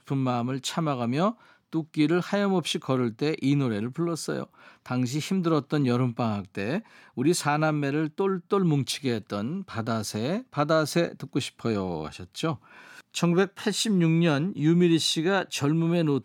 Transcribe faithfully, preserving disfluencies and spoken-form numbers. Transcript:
싶은 마음을 참아가며 뚝길을 하염없이 걸을 때 이 노래를 불렀어요. 당시 힘들었던 여름방학 때 우리 사남매를 똘똘 뭉치게 했던 바다새, 바다새 듣고 싶어요 하셨죠. 천구백팔십육 년 유미리 씨가 젊음의 노트